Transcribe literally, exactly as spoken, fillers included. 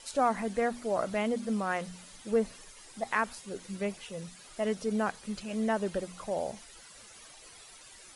Star had therefore abandoned the mine with the absolute conviction that it did not contain another bit of coal.